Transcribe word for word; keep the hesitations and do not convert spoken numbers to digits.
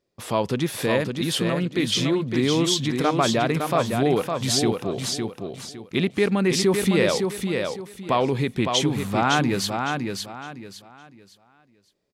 falta de fé, falta de isso, fé, não impediu isso não impediu Deus de Deus trabalhar, de em, trabalhar favor em favor de seu povo. De seu povo. Ele permaneceu, Ele permaneceu fiel. fiel. Paulo repetiu Paulo várias, várias, várias, várias